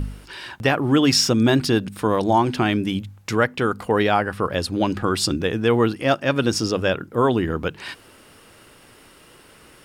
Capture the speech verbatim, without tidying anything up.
That really cemented for a long time the director choreographer as one person. There was evidences of that earlier, but